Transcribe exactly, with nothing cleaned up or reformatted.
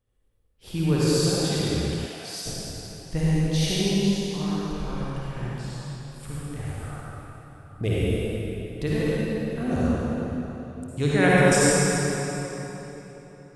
He was such a good guest that he changed our podcast forever. Maybe. Did it? I don't know. You'll hear after this.